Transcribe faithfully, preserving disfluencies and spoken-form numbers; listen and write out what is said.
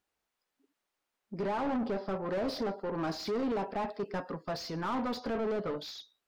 Grau en què afavoreix la formació i la pràctica professional dels treballadors.